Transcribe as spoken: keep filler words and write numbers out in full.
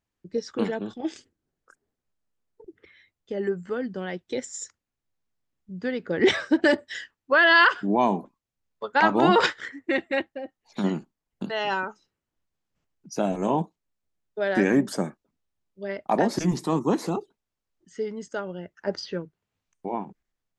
Qu'est-ce que Mmh. j'apprends? Qu'elle vole dans la caisse de l'école. Voilà! Waouh! Ah Bravo! bon? Hum. Super. Ça alors? Voilà, donc Terrible ça. ouais, Ah bon, c'est une absurde. histoire vraie ça? C'est une histoire vraie, absurde. Waouh.